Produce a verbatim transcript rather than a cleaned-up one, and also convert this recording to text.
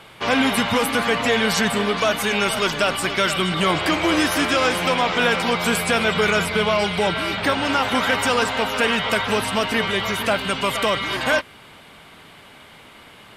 А люди просто хотели жить, улыбаться и наслаждаться каждым днем. Кому не сиделось дома, блять, лучше стены бы разбивал лбом. Кому нахуй хотелось повторить, так вот смотри, блять, и ставь на повтор.